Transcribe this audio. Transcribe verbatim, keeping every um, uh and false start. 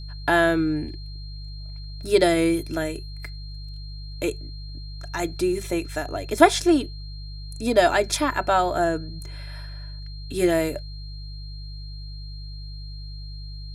Um, you know, like, it, I do think that, like, especially, you know, I chat about, um, you know,